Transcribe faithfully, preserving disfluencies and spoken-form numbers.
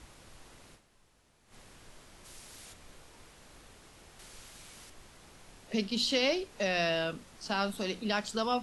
Peki şey, e, sen söyle, ilaçlama